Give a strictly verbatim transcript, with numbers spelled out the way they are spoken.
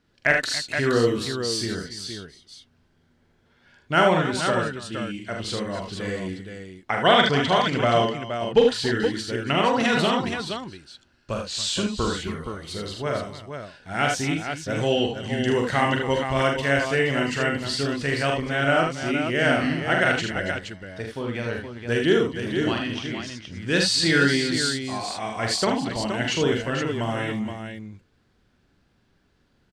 X Heroes series. Now I wanted to start the episode off today, ironically talking about a book series that not only has zombies, but superheroes as well. I see that whole you do a comic book podcast thing, and I'm trying to facilitate helping that out. See, yeah, I got your back. They flow together. They do. They do. This series, uh, I stumbled upon actually a friend of mine